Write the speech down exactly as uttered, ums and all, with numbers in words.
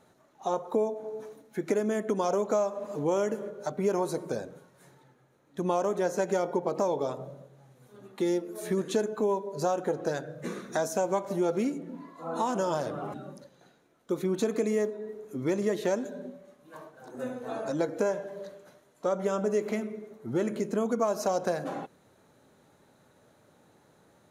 आपको फिक्रे में टुमारो का वर्ड अपीयर हो सकता है। टुमारो जैसा कि आपको पता होगा कि फ्यूचर को ज़ाहिर करता है, ऐसा वक्त जो अभी आना है। तो फ्यूचर के लिए विल या शैल लगता है। तो अब यहाँ पे देखें विल कितनों के बाद साथ है,